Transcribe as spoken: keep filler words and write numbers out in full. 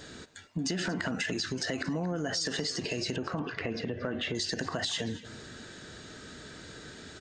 Different countries will take more or less sophisticated or complicated approaches to the question.